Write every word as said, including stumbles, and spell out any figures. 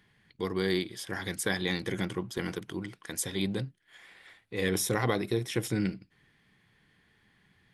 باور بي اي الصراحه كان سهل، يعني دراج اند دروب زي ما انت بتقول كان سهل جدا. آه، بس الصراحه بعد كده اكتشفت ان